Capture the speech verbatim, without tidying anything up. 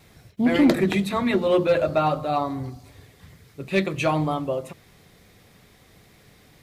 Mary, could you tell me a little bit about um, the pick of John Lambo?